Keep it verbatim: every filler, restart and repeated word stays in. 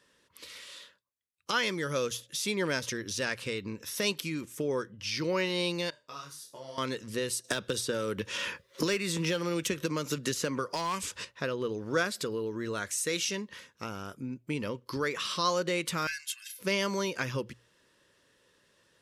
I am your host, Senior Master Zach Hayden. Thank you for joining us on this episode. Ladies and gentlemen, we took the month of December off, had a little rest, a little relaxation, uh, you know, great holiday times with family. I hope